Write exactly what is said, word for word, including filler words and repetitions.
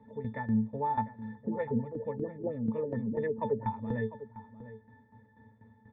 คุยกันเพราะว่าผมเคยเห็นว่าทุกคนยุ่งๆก็เลยไม่ได้เข้าไปถามอะไร